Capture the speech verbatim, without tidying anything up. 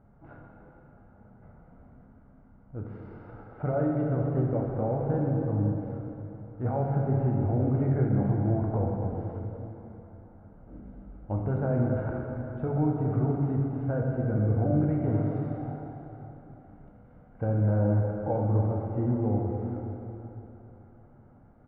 Jetzt freue ich mich, dass Sie doch da sind und ich hoffe, Sie sind hungrig nach dem Wort Gottes. Und das ist eigentlich schon gute Voraussetzung, wenn man hungrig ist. Dann äh, gehen wir auf das Ziel los.